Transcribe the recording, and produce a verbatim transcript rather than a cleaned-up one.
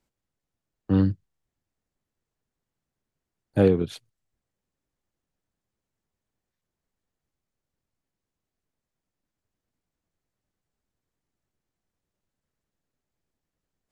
مم. ايوه بس.